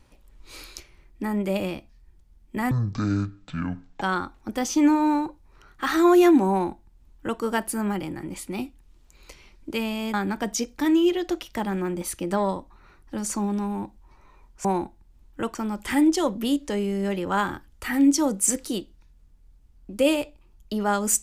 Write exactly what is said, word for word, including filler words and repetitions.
なんでなんでっていうか、私の母親もろくがつ生まれなんですね。で、なんか実家にいる時からなんですけど、そのそのその誕生日というよりは誕生月で祝うス